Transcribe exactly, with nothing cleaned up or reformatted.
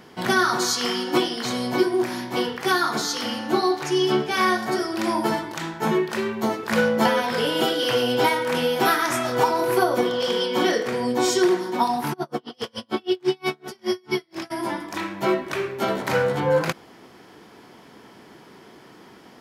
Quand j'ai mes genoux et quand j'ai mon petit carton, balayer la terrasse, envoler le bout de chou, envoler les miettes de nous.